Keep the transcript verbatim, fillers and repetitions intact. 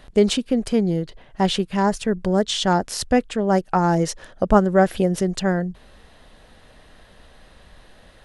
Then she continued, as she cast her bloodshot, spectre-like eyes upon the ruffians in turn.